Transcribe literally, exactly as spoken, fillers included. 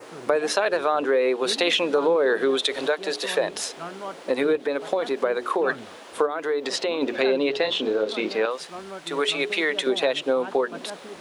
By the side of Andre was stationed the lawyer who was to conduct his defense, and who had been appointed by the court, for Andre disdained to pay any attention to those details, to which he appeared to attach no importance.